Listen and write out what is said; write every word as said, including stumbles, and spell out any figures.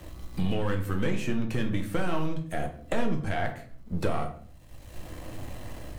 More information can be found at m pac dot